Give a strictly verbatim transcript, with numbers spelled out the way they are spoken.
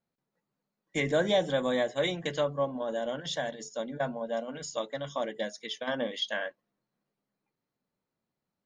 تعدادی از روایتهای این کتاب را مادران شهرستانی و مادران ساکن خارج از کشور نوشتهاند.